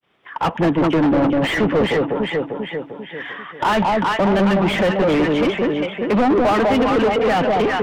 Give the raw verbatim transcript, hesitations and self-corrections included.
আপনাদের জন্য শুভ আজ অন্যান্য বিষয় রয়েছে এবং বড়দিন উপলক্ষে আছে